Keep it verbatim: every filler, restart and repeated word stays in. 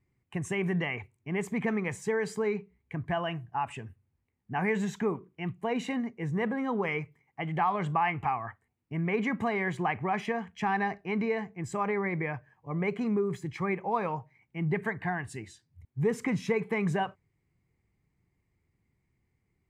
can save the day, and it's becoming a seriously compelling option. Now here's the scoop. Inflation is nibbling away at your dollar's buying power, and major players like Russia, China, India, and Saudi Arabia are making moves to trade oil in different currencies. This could shake things up